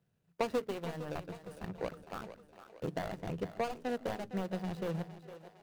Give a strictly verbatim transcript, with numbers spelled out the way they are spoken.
positiivinen yllätys sen kurkkaan. Itä ja senkin puolesta tiedät, miltä sen syöhät